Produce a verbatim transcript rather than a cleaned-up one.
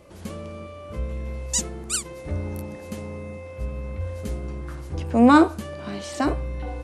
기쁨아, 맛있어?